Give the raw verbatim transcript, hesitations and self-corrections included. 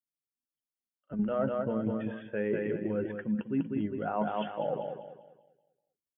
I'm not going to say it was completely Ralph's fault.